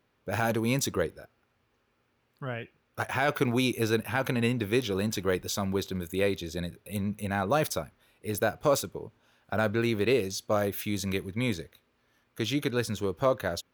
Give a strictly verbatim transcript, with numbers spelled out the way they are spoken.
But how do we integrate that? Right. How can we, as an, how can an individual integrate the some wisdom of the ages in, it, in in our lifetime? Is that possible? And I believe it is by fusing it with music. Because you could listen to a podcast